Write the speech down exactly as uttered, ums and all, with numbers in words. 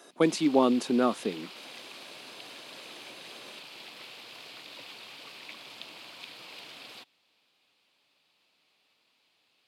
twenty-one to nothing.